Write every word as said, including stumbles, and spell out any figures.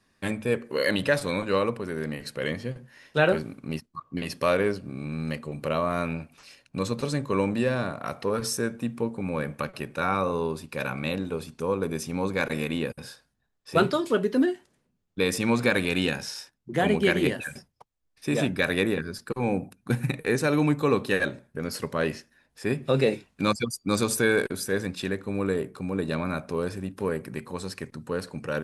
Gente, en mi caso, ¿no? Yo hablo pues desde mi experiencia. Pues Claro. mis, mis padres me compraban, nosotros en Colombia a todo este tipo como de empaquetados y caramelos y todo les decimos garguerías, ¿sí? ¿Cuánto? Repíteme. Le decimos garguerías, como Garguerías. garguerías. Sí, sí, Ya. garguerías. Es como, es algo muy coloquial de nuestro país, ¿sí? Ok. No sé, no sé usted- ustedes en Chile cómo le, cómo le llaman a todo ese tipo de, de cosas que tú puedes comprar